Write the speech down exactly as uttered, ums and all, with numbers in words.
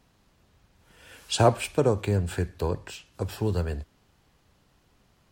Saps però què han fet tots? Absolutament.